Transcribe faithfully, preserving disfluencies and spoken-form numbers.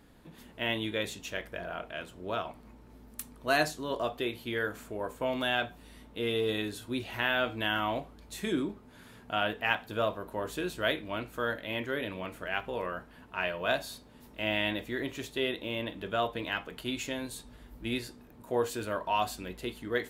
and you guys should check that out as well. Last little update here for PhoneLab is we have now two uh, app developer courses, right? One for Android and one for Apple or iOS. And if you're interested in developing applications, these courses are awesome. They take you right